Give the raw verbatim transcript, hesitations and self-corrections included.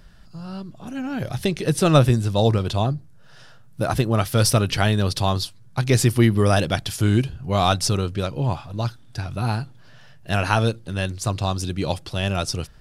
Um, I don't know. I think it's one of the things that's evolved over time. I think when I first started training, there was times, I guess if we relate it back to food, where I'd sort of be like, oh, I'd like to have that. And I'd have it, and then sometimes it'd be off plan, and I'd sort of